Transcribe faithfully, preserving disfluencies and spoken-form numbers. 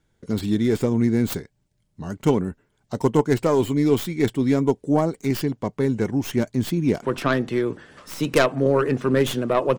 La Cancillería estadounidense, Mark Toner, acotó que Estados Unidos sigue estudiando cuál es el papel de Rusia en Siria. We're trying to seek out more information about what